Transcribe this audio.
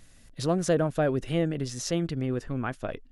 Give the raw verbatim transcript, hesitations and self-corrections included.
As long as I don't fight with him, it is the same to me with whom I fight.